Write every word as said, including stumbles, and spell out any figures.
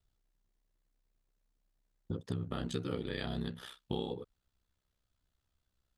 Tabii tabii, bence de öyle yani. O